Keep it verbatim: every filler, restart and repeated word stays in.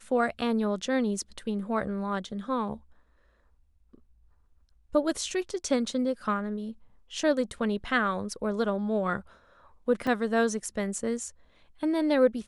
four annual journeys between Horton Lodge and Hull. But with strict attention to economy, surely twenty pounds, or little more, would cover those expenses, and then there would be